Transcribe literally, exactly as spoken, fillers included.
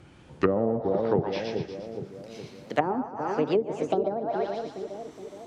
Drone approach. The drone, review sustainability.